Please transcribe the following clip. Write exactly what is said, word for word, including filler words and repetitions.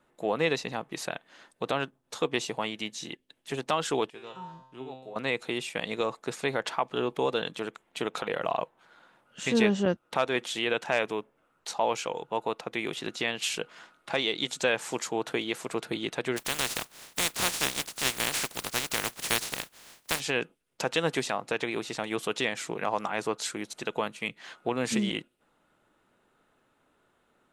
国内的线下比赛，我当时特别喜欢 E D G，就是当时我觉得如果国内可以选一个跟 Faker 差不多多的人，就是就是克里尔拉，并且是是是，他对职业的态度、操守，包括他对游戏的坚持，他也一直在付出、退役、付出、退役，他就是真的想，因为他是一直在原始股的，他一点都不缺钱，但是他真的就想在这个游戏上有所建树，然后拿一座属于自己的冠军，无论是嗯。以